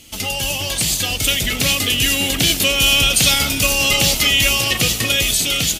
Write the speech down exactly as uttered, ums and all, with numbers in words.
I'll take you around the universe and all the other places.